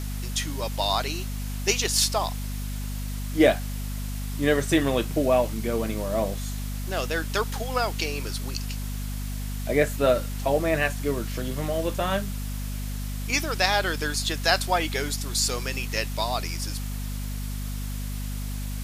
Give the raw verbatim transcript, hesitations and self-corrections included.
into a body, they just stop. Yeah. You never see them really pull out and go anywhere else. No, their their pull-out game is weak. I guess the tall man has to go retrieve them all the time? Either that, or there's just... That's why he goes through so many dead bodies, is